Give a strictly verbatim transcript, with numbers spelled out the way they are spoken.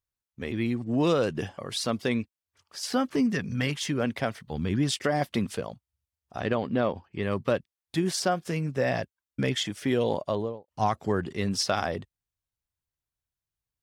maybe wood or something, something that makes you uncomfortable. Maybe it's drafting film. I don't know, you know, but do something that makes you feel a little awkward inside.